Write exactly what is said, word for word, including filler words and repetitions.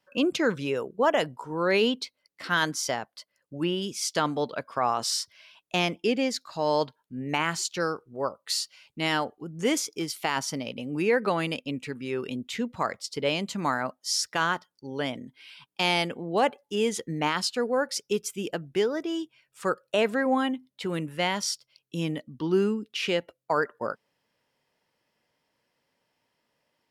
interview. What a great concept we stumbled across. And it is called Masterworks. Now, this is fascinating. We are going to interview in two parts, today and tomorrow, Scott Lynn. And what is Masterworks? It's the ability for everyone to invest in blue chip artwork.